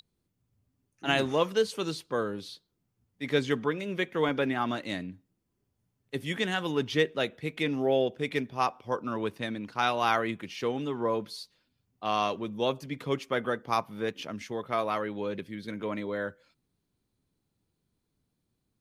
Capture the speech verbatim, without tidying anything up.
And I love this for the Spurs because you're bringing Victor Wembanyama in. If you can have a legit like pick and roll, pick and pop partner with him and Kyle Lowry, you could show him the ropes. Uh, would love to be coached by Greg Popovich. I'm sure Kyle Lowry would if he was going to go anywhere.